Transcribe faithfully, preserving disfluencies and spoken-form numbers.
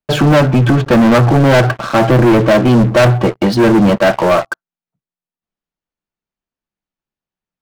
Sunak dituzten emakumeak jatorri eta adin tarte ezberdinetakoak.